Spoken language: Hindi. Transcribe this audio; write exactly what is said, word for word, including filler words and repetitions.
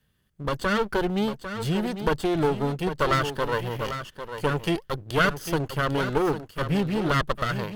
बचाव कर्मी जीवित बचे लोगों की तलाश कर रहे हैं क्योंकि अज्ञात संख्या में लोग अभी भी लापता हैं।